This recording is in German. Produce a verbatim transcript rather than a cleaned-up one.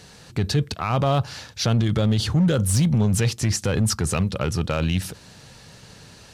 getippt, aber Schande über mich, hundertsiebenundsechzigster insgesamt, also da lief